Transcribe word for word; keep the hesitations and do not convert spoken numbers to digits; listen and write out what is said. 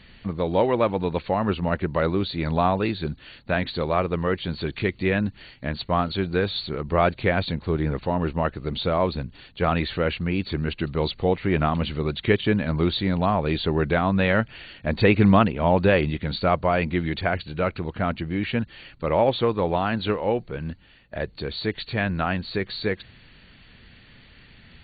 the lower level of the farmers market by Lucy and Lollies, and thanks to a lot of the merchants that kicked in and sponsored this uh, broadcast, including the farmers market themselves and Johnny's Fresh Meats and Mister Bill's Poultry and Amish Village Kitchen and Lucy and Lollies. So we're down there and taking money all day, and you can stop by and give your tax-deductible contribution, but also the lines are open at uh, six one zero, nine six six